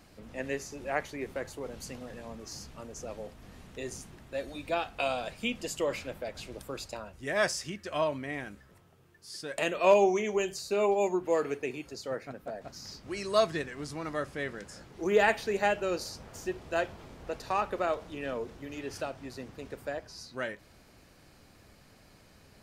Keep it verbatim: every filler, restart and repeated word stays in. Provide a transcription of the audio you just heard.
and this actually affects what I'm seeing right now on this on this level, is that we got uh, heat distortion effects for the first time. Yes, heat. Oh man. So, and oh, we went so overboard with the heat distortion effects. We loved it. It was one of our favorites. We actually had those that the talk about, you know, you need to stop using pink effects. Right.